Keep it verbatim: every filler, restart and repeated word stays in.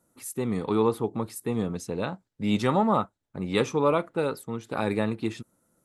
istemiyor. O yola sokmak istemiyor mesela. Diyeceğim ama hani yaş olarak da sonuçta ergenlik yaşında